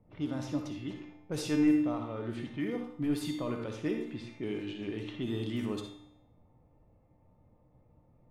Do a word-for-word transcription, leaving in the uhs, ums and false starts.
Écrivain scientifique, passionné par le futur, mais aussi par le passé, puisque j'ai écrit des livres